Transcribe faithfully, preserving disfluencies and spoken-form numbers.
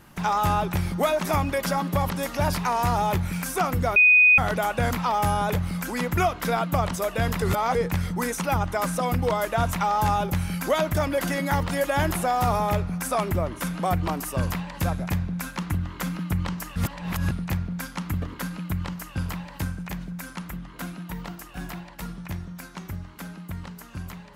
all. Welcome the champ of the clash all. Song murder them all. We blood clad but so them to lie. We slaughter sound boy, that's all. Welcome the king of the dance hall. Sun guns, bad man sound. Zaga.